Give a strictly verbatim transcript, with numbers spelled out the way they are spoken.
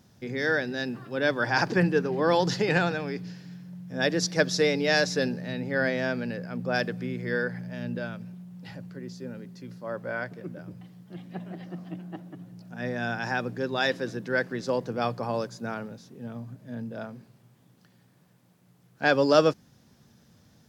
here, and then whatever happened to the world, you know, and then we, and I just kept saying yes, and, and here I am, and I'm glad to be here, and um, pretty soon I'll be too far back, and um, I, uh, I have a good life as a direct result of Alcoholics Anonymous, you know, and um, I have a love of